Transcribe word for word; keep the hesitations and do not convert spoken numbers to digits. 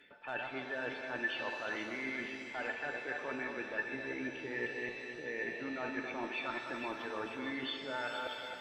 پرهیز از تنش آفرینی حرکت بکنه به دلیل اینکه دونالد ترامپ شخص ماجراجویی است و